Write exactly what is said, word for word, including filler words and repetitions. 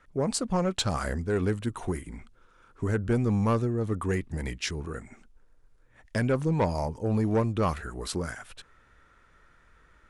Once upon a time there lived a queen, who had been the mother of a great many children, and of them all only one daughter was left.